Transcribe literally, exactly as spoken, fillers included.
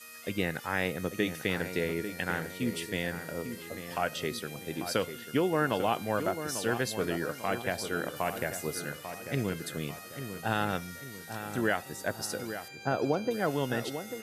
Again, I am a big fan of Dave, and I'm a huge fan of, of Podchaser and what they do. So you'll learn a lot more about the service, whether you're a podcaster, a podcast listener, anywhere in between, um, throughout this episode. Uh, one thing I will mention...